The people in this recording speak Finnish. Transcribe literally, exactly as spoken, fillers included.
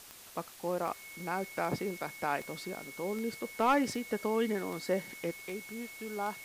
vaikka koira näyttää siltä, että tämä ei tosiaan nyt onnistu. Tai sitten toinen on se, että ei pysty lähteä